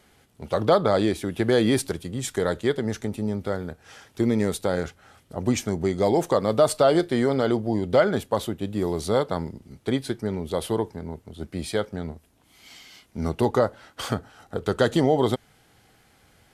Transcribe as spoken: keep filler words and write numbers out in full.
Ну, тогда да, если у тебя есть стратегическая ракета межконтинентальная, ты на нее ставишь обычную боеголовку, она доставит ее на любую дальность, по сути дела, за там, тридцать минут, за сорок минут, за пятьдесят минут. Но только это каким образом?